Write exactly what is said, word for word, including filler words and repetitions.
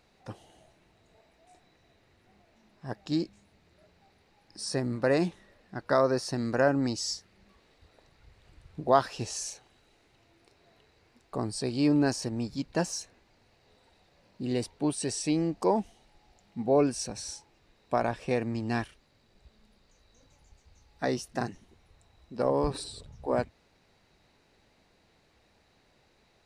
Aquí sembré, acabo de sembrar mis guajes. Conseguí unas semillitas y les puse cinco bolsas para germinar. Ahí están. Dos, cuatro.